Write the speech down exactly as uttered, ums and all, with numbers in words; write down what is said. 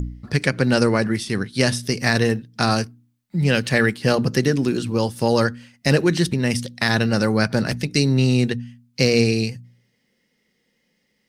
pick up another wide receiver. Yes, they added, uh, you know, Tyreek Hill, but they did lose Will Fuller, and it would just be nice to add another weapon. I think they need a